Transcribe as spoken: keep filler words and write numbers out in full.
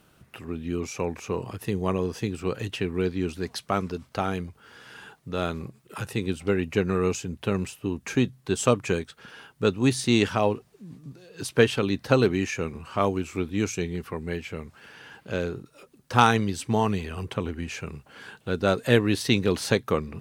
To reduce also, I think one of the things was actually reduce the expanded time. Then I think it's very generous in terms to treat the subjects, but we see how, especially television, how it's reducing information. Uh, time is money on television, uh, that every single second